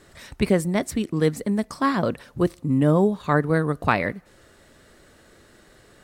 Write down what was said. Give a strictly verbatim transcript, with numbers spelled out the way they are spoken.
Because NetSuite lives in the cloud with no hardware required.